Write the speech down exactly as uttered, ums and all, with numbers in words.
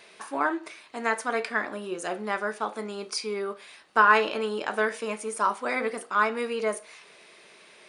form, and that's what I currently use. I've never felt the need to buy any other fancy software because iMovie does